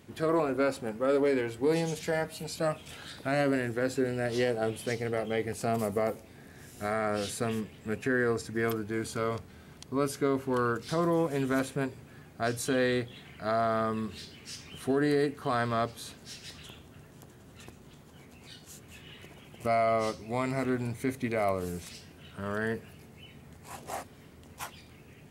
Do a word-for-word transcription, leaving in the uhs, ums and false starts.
Total investment. By the way, there's Williams traps and stuff. I haven't invested in that yet. I was thinking about making some. I bought uh, some materials to be able to do so. So let's go for total investment. I'd say um, forty-eight climb ups, about one hundred fifty dollars. All right.